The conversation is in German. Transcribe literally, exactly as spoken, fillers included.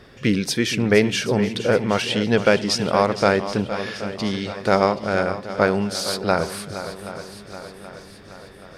Spiel zwischen Mensch und äh, Maschine bei diesen Arbeiten, die da äh, bei uns laufen.